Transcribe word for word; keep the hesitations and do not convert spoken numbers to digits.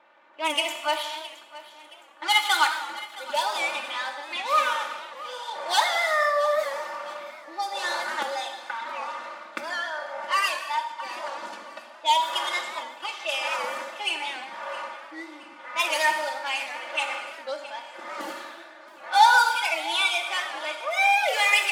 You wanna give us a push? I'm gonna film our the yellow internet now. So I'm like, whoa! I'm holding on to my leg. Whoa! Alright, that's good. Dad's giving us some pushes. Come here, man. Daddy, better up a little higher on the camera for both of us. Oh, look at her hand. It's out. She's like, woo! You wanna raise your